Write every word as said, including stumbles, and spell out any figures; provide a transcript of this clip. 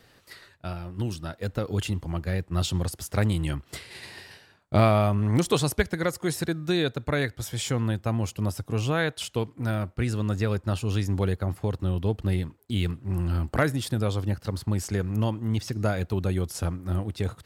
нужно. Это очень помогает нашему распространению. Ну что ж, «Аспекты городской среды» — это проект, посвященный тому, что нас окружает, что призвано делать нашу жизнь более комфортной, удобной и праздничной даже в некотором смысле. Но не всегда это удается у тех,